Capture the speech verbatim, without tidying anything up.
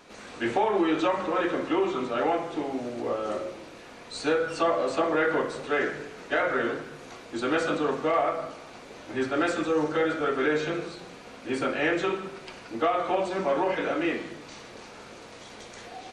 Before we jump to any conclusions, I want to uh, set some, some records straight. Gabriel is a messenger of God. He's the messenger who carries the revelations. He's an angel. God calls him Ar-Ruh al-Amin.